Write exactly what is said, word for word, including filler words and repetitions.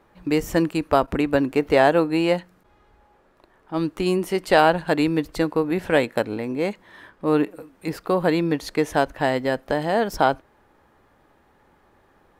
बेसन की पापड़ी बनके तैयार हो गई है। हम तीन से चार हरी मिर्चों को भी फ्राई कर लेंगे और इसको हरी मिर्च के साथ खाया जाता है और साथ